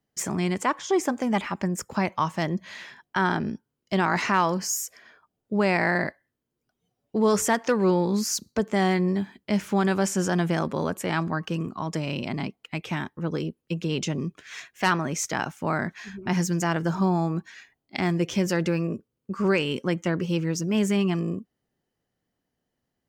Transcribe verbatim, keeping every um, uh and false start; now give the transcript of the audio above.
recently, and it's actually something that happens quite often um, in our house, where we'll set the rules, but then if one of us is unavailable, let's say I'm working all day and I, I can't really engage in family stuff, or mm-hmm. my husband's out of the home and the kids are doing great, like their behavior is amazing and